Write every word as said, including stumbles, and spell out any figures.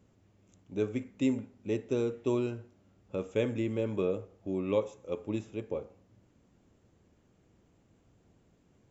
the victim later told her family member who lodged a police report